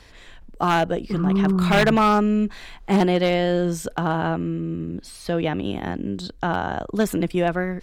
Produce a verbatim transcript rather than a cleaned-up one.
Uh, but you can like have cardamom, and it is um, so yummy. And uh, listen, if you ever